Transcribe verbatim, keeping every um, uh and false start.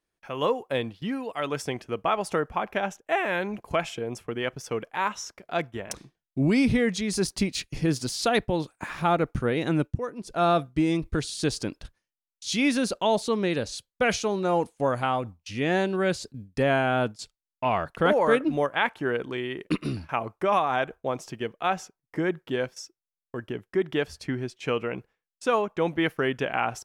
Hello, and you are listening to the Bible Story Podcast and questions for the episode Ask Again. We hear Jesus teach his disciples how to pray and the importance of being persistent. Jesus also made a special note for how generous dads are, correct, Or, Braden? More accurately, how God wants to give us good gifts or give good gifts to his children. So don't be afraid to ask